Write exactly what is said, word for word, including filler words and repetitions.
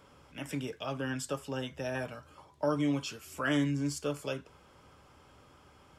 significant other and stuff like that, or arguing with your friends and stuff like